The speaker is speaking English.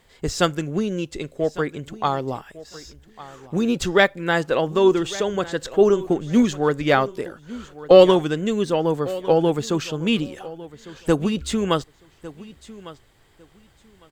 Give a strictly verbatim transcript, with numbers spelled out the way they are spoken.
is something we need to incorporate into our lives. We need to recognize that although there's so much that's quote-unquote newsworthy out there, all over the news, all over all over social media, that we too must that we too must